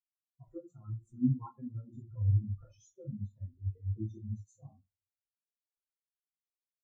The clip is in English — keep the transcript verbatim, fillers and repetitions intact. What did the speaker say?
After a time, three waggon loads of gold and precious stones came to the king, who was in his son.